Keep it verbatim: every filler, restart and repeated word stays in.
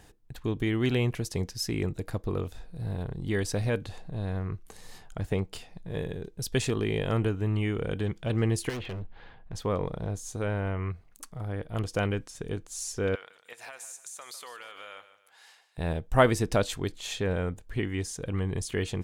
it will be really interesting to see in the couple of uh, years ahead. Um, I think, uh, especially under the new ad- administration, as well as um, I understand it, it's uh, it has some sort of a, a privacy touch which uh, the previous administration